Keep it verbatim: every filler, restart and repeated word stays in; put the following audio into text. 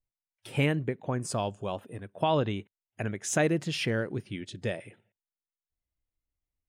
Can Bitcoin solve wealth inequality? And I'm excited to share it with you today.